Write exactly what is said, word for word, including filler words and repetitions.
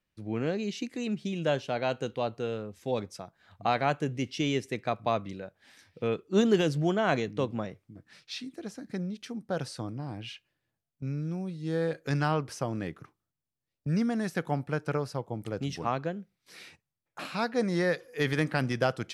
răzbunării și Kriemhilda își arată toată forța, arată de ce este capabilă. În răzbunare, tocmai. Și interesant că niciun personaj nu e în alb sau negru. Nimeni nu este complet rău sau complet Nici bun. Nici Hagen? Hagen e, evident, candidatul